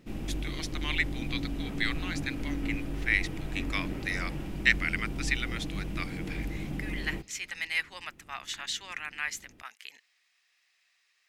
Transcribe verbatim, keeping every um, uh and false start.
Pystyy ostamaan lipun tuolta Kuopion Naisten Pankin Facebookin kautta ja epäilemättä sillä myös tuettaa hyvää. Kyllä, siitä menee huomattava osa suoraan Naisten Pankin